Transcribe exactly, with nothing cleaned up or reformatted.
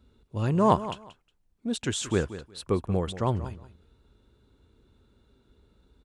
"Why not?" Mister Swift spoke more strongly.